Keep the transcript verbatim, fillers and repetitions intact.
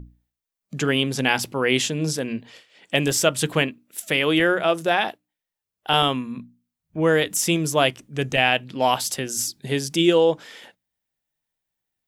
dreams and aspirations and and the subsequent failure of that, um, where it seems like the dad lost his his deal.